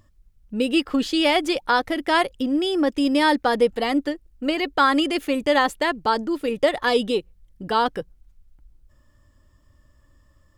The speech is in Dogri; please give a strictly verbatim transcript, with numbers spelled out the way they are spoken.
मिगी खुशी ऐ जे आखरकार इन्नी मती निहालपा दे परैंत्त मेरे पानी दे फिल्टर आस्तै बाद्धू फिल्टर आई गे। गाह्क